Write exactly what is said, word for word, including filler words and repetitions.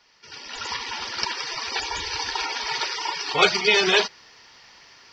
Once again, that's